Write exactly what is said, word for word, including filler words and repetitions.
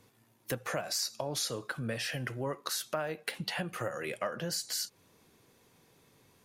The press also commissioned works by contemporary artists.